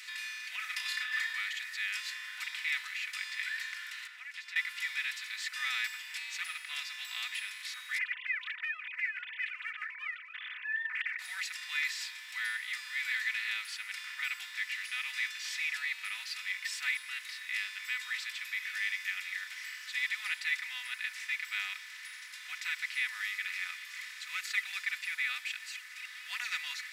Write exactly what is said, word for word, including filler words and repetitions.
One of the most common questions is, what camera should I take? I want to just take a few minutes and describe some of the possible options for bringing. Of course, a place where you really are going to have some incredible pictures, not only of the scenery, but also the excitement and the memories that you'll be creating down here. So you do want to take a moment and think about what type of camera are you going to have. So let's take a look at a few of the options. One of the most